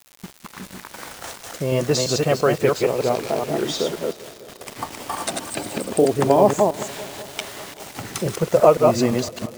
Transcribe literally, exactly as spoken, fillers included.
And this is a temporary fix that I've got out here, so pull him off and put the uglies in his